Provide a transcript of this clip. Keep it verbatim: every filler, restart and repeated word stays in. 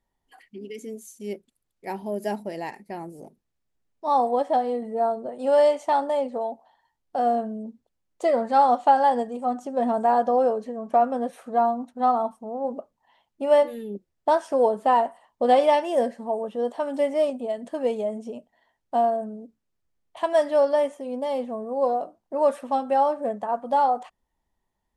一个星期，然后再回来这样子。哦，我想也是这样的，因为像那种，嗯，这种蟑螂泛滥的地方，基本上大家都有这种专门的除蟑除蟑螂服务吧。因为嗯当时我在我在意大利的时候，我觉得他们对这一点特别严谨。嗯，他们就类似于那种，如果如果厨房标准达不到，